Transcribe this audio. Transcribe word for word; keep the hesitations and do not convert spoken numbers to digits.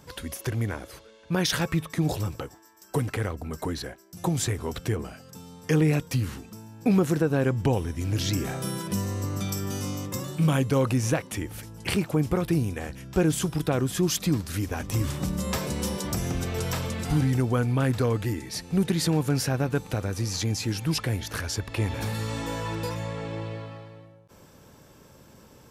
Rápido e determinado, mais rápido que um relâmpago. Quando quer alguma coisa, consegue obtê-la. Ele é ativo, uma verdadeira bola de energia. My Dog is Active, rico em proteína para suportar o seu estilo de vida ativo. Purina One My Dog is, nutrição avançada adaptada às exigências dos cães de raça pequena.